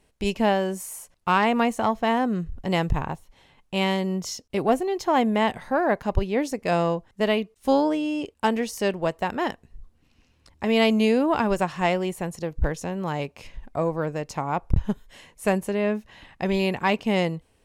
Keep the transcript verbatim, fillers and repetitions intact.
because I myself am an empath. And it wasn't until I met her a couple years ago that I fully understood what that meant. I mean, I knew I was a highly sensitive person, like over the top sensitive. I mean, I can